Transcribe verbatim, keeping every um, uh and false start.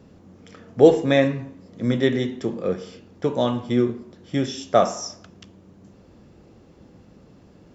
both men immediately took a took on huge tasks